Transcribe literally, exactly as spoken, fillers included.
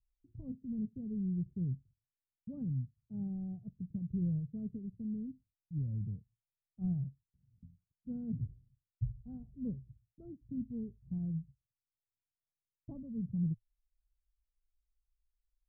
Of course, I want to share with you this week. One, uh, up the top here. Shall I take this one in? Yeah, you do it. Alright. So, uh, look, most people have probably come into